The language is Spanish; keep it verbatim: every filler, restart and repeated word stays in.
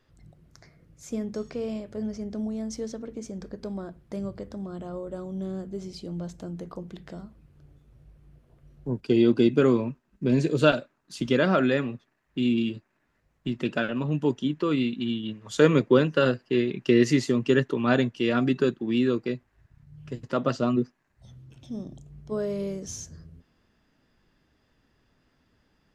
Siento que, pues me siento muy ansiosa porque siento que toma, tengo que tomar ahora una decisión bastante complicada. Ok, ok, pero, ven, o sea, si quieres hablemos y, y te calmas un poquito y, y, no sé, me cuentas qué, qué decisión quieres tomar, en qué ámbito de tu vida o qué, qué está pasando. Pues